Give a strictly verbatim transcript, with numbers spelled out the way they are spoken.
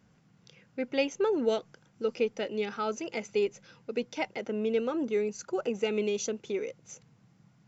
Replacement work located near housing estates will be kept at the minimum during school examination periods